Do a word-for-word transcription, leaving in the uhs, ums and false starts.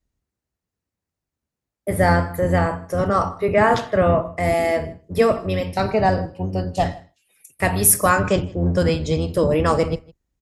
Esatto, esatto. No, più che altro eh, io mi metto anche dal punto, cioè capisco anche il punto dei genitori, no? Che